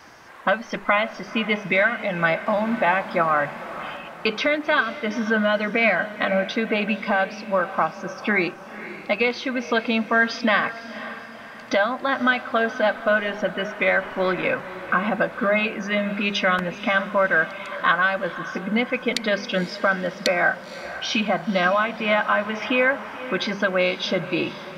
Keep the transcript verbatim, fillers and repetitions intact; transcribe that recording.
I was surprised to see this bear in my own backyard. It turns out this is a mother bear, and her two baby cubs were across the street. I guess she was looking for a snack. Don't let my close-up photos of this bear fool you. I have a great zoom feature on this camcorder, and I was a significant distance from this bear. She had no idea I was here, which is the way it should be.